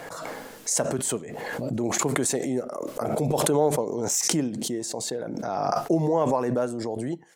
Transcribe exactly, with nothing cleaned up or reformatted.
ça peut te sauver. Ouais. Donc je trouve que c'est une, un comportement, enfin un skill qui est essentiel à, à au moins avoir les bases aujourd'hui